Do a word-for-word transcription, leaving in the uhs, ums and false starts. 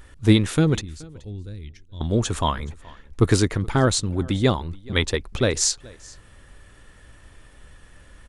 The infirmities of old age are mortifying, because a comparison with the young may take place.